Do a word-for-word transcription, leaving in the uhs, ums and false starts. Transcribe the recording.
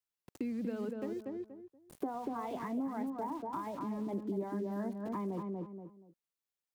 to the listeners. So, hi, I'm Marissa. I am an E R nurse. I'm a, I'm a